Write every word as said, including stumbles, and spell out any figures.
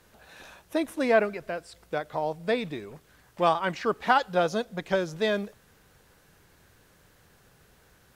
Thankfully, I don't get that, that call. They do. Well, I'm sure Pat doesn't, because then